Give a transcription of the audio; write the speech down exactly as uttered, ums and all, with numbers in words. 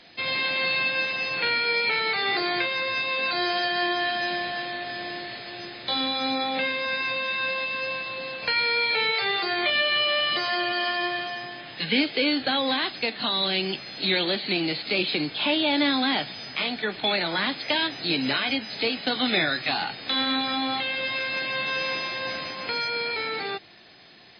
This is Alaska Calling. You're listening to station K N L S, Anchor Point, Alaska, United States of America.